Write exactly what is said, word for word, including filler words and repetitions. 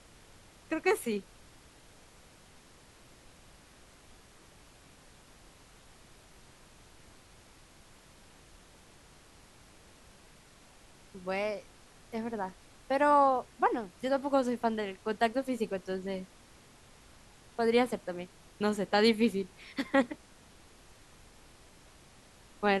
Creo que sí. Bueno, es verdad. Pero bueno, yo tampoco soy fan del contacto físico, entonces podría ser también. No sé, está difícil. Bueno.